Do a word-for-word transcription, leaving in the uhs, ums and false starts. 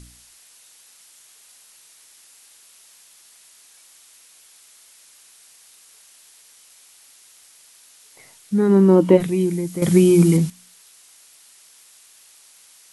No, no, no, terrible, terrible.